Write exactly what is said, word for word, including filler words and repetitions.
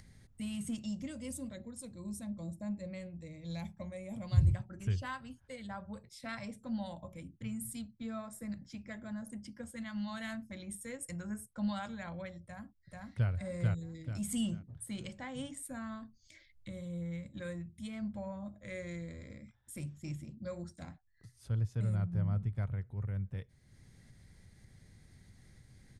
Sí, sí, y creo que es un recurso que usan constantemente en las comedias románticas, porque Sí, ya, viste, la, bu- ya es como, ok, principio, se en- chica conoce, chicos se enamoran, felices, entonces, ¿cómo darle la vuelta? ¿Ta? claro, claro. Eh, y sí, sí, está esa, eh, lo del tiempo, eh, sí, sí, sí, me gusta. Suele ser una Em, temática recurrente.